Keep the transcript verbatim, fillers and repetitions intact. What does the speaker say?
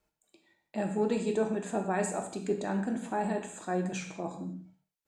Er wurde jedoch mit Verweis auf die Gedankenfreiheit freigesprochen.